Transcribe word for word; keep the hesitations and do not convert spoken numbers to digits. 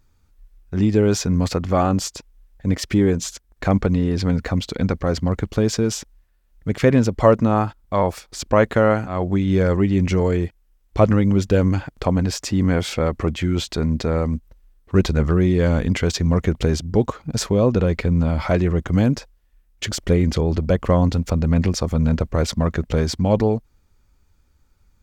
leaders and most advanced and experienced companies when it comes to enterprise marketplaces. McFadyen is a partner of Spryker. Uh, we uh, really enjoy partnering with them. Tom and his team have uh, produced and um, written a very uh, interesting marketplace book as well that I can uh, highly recommend, which explains all the background and fundamentals of an enterprise marketplace model.